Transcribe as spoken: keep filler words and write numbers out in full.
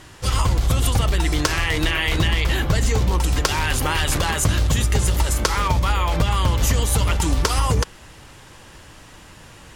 Tout sur s'appelle les nine, nine, nine. Vas-y, augmente toutes tes bases, bases, bases. Jusqu'à ce que ça fasse bam, bam, bam. Tu en sauras tout, wow.